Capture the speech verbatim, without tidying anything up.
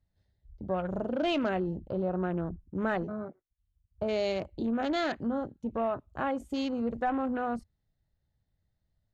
Tipo, re mal el hermano, mal. Ah, Eh, y Mana, no, tipo, ay, sí, divirtámonos.